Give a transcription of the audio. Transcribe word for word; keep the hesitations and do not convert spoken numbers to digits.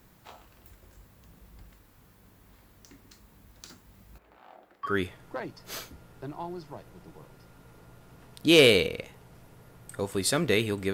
Agree. Great. Then all is right with the world. Yeah. Hopefully someday he'll give